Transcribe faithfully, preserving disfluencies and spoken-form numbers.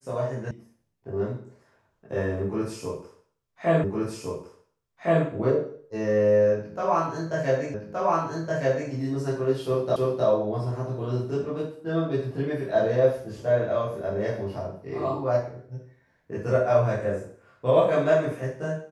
واحد ده تمام. آه، من كلية الشرطة. حلو. من كلية الشرطة. حلو. وطبعا انت خريج طبعا انت خريج جديد مثلا كلية الشرطة شرطة او مثلا حتى كلية الطب، بت- دايما بتترمي في الأرياف، تشتغل الأول في الأرياف ومش عارف ايه، اه وبعد كده تترقى وهكذا. فهو كان مرمي في حتة